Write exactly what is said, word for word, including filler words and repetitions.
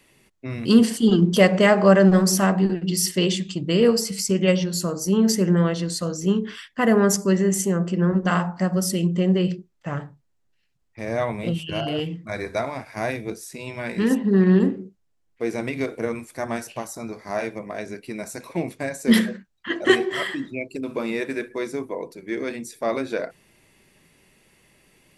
Hum. Enfim, que até agora não sabe o desfecho que deu, se, se ele agiu sozinho, se ele não agiu sozinho. Cara, é umas coisas assim, ó, que não dá para você entender, tá? Realmente dá, É, Maria, dá uma raiva, sim, mas. uhum, Pois, amiga, para eu não ficar mais passando raiva mais aqui nessa conversa, eu vou ali rapidinho aqui no banheiro e depois eu volto, viu? A gente se fala já.